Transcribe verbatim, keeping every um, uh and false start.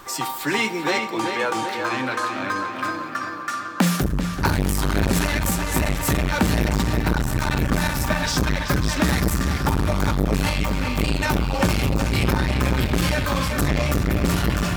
Sie fliegen weg und werden kleiner, kleiner, kleiner. eins zu sechs, sechzehner Flächen, hast meine Raps, wenn es schmeckt, schmeckt's. Hamburg, Hamburg, Leben, Wiener, Polen, die Heine, mit mir großen Reden.